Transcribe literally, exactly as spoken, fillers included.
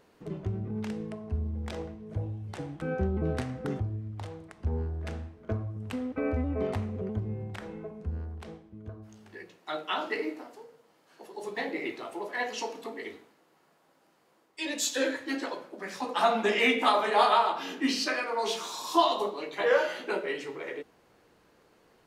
Aan de eettafel? Of, of bij de eettafel? Of ergens op het toneel? In het stuk? Ja, oh mijn god, aan de eettafel, ja. Die scène was goddelijk, hè? Ja? Dat ben je zo blij.